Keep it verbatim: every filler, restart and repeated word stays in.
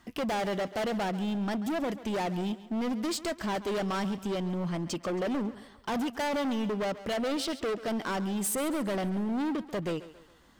ಬಳಕೆದಾರರ ಪರವಾಗಿ ಮಧ್ಯವರ್ತಿಯಾಗಿ ನಿರ್ದಿಷ್ಟ ಖಾತೆಯ ಮಾಹಿತಿಯನ್ನು ಹಂಚಿಕೊಳ್ಳಲು ಅಧಿಕಾರ ನೀಡುವ ಪ್ರವೇಶ ಟೋಕನ್ ಆಗಿ ಸೇವೆಗಳನ್ನು ನೀಡುತ್ತದೆ.